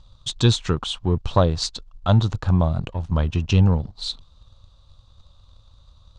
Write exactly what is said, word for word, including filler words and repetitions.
districts were placed under the command of major generals.